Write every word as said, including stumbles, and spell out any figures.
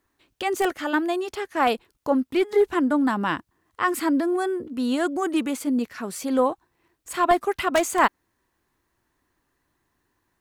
Cancel खालामनायनि थाखाय complete refund दं नामा? आं सानदोंमोन बेयो गुदि बेसेननि खावसेल'। साबायखर थाबाय, सार।